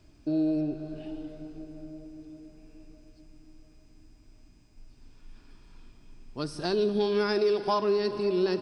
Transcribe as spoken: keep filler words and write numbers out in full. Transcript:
واسألهم عن القرية التي